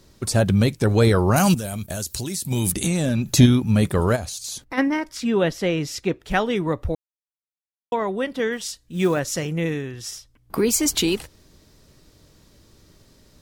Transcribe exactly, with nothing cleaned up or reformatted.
had to make their way around them as police moved in to make arrests. And that's U S A's Skip Kelly report. Laura Winters, U S A News. Grease is cheap.